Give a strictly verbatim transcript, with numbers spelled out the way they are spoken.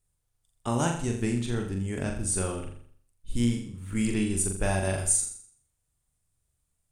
I like the adventure of the new episode. He really is a badass.